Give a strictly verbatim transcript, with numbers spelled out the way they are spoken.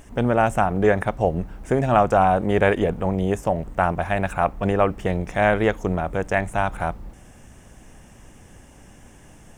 เป็นเวลาสามเดือนครับผมซึ่งทางเราจะมีรายละเอียดตรงนี้ส่งตามไปให้นะครับวันนี้เราเพียงแค่เรียกคุณมาเพื่อแจ้งทราบครับ